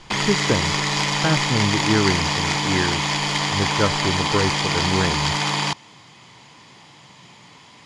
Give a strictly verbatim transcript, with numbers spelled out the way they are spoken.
Just then, fastening the earrings in his ears and adjusting the bracelet and ring,